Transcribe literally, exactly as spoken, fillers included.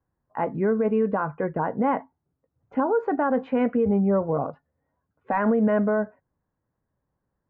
at your radio doctor dot net. Tell us about a champion in your world, family member,